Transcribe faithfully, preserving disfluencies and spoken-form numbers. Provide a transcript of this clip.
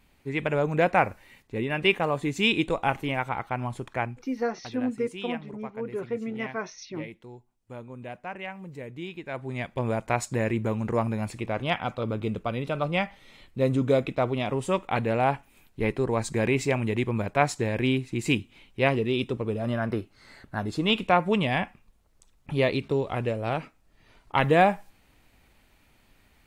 Sisi pada bangun datar. Jadi nanti kalau sisi itu artinya kakak akan maksudkan adalah sisi yang merupakan definisinya, yaitu bangun datar yang menjadi kita punya pembatas dari bangun ruang dengan sekitarnya atau bagian depan ini contohnya. Dan juga kita punya rusuk adalah yaitu ruas garis yang menjadi pembatas dari sisi. Ya, jadi itu perbedaannya nanti. Nah, di sini kita punya yaitu adalah ada